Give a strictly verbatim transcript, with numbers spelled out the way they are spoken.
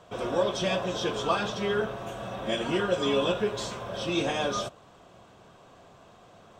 At the World Championships last year, and here in the Olympics, she has